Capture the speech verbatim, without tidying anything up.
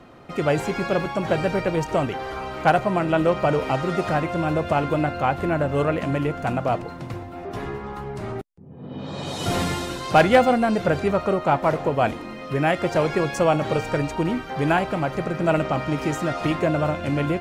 YCP ప్రభుత్వం పెద్దపీట వేస్తోంది. కరప మండలంలో పలు అభివృద్ధి కార్యక్రమాల్లో పాల్గొన్న కాకినాడ రూరల్ ఎమ్మెల్యే కన్నబాబు. పర్యావరణాన్ని ప్రతి ఒక్కరూ కాపాడుకోవాలి. వినాయక చవితి ఉత్సవాలను పురస్కరించుకుని వినాయక మట్టి ప్రతిమలను పంపిణీ చేసిన పి గన్నవరం ఎమ్మెల్యే